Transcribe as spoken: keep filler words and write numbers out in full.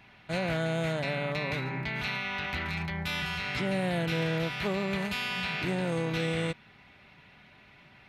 Jennifer, you